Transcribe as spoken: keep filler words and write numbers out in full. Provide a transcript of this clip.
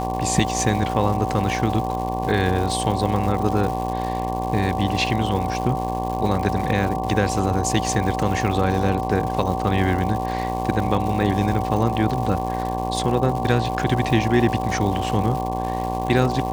Biz sekiz senedir falan da tanışıyorduk. Ee, son zamanlarda da e, bir ilişkimiz olmuştu. Ulan dedim, eğer giderse zaten sekiz senedir tanışıyoruz, aileler de falan tanıyor birbirini. Dedim ben bununla evlenirim falan diyordum da sonradan birazcık kötü bir tecrübeyle bitmiş oldu sonu. Birazcık